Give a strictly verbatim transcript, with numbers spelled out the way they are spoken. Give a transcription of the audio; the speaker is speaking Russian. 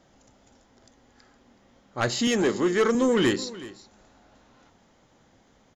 афина вы вернулись